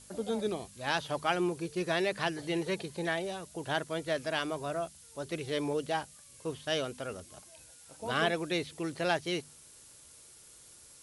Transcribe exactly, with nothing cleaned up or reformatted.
सकाल मु किसी खाने खाद्य जिनस किसी ना कुठार पंचायत आम घर पचरी से मौजा खूब साई अंतर्गत गाँव में गोटे स्कूल था से